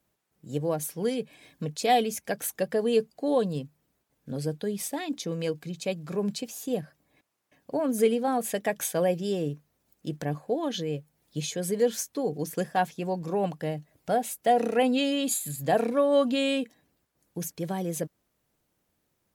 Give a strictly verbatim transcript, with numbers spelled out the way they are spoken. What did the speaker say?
Его ослы мчались, как скаковые кони, но зато и Санчо умел кричать громче всех. Он заливался, как соловей, и прохожие, еще за версту, услыхав его громкое «Посторонись с дороги!», успевали за